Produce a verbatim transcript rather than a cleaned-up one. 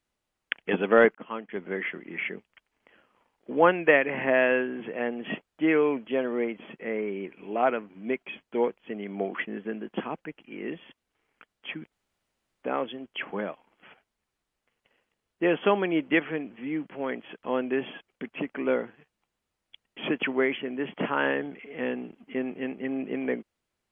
is a very controversial issue, one that has and still generates a lot of mixed thoughts and emotions, and the topic is two thousand twelve. There are so many different viewpoints on this particular situation, this time in in, in, in, in the